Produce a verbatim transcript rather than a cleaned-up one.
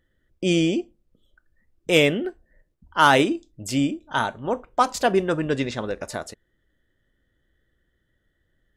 E N I G আর। মোট পাঁচটা ভিন্ন ভিন্ন জিনিস আমাদের কাছে আছে।